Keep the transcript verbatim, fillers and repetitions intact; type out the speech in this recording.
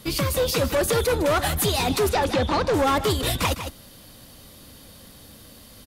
杀心是佛修真魔，剑诛小血袍土地。太太